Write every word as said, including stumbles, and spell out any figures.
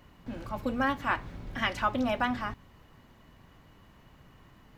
ขอบคุณมากค่ะอาหารเช้าเป็นไงบ้างคะ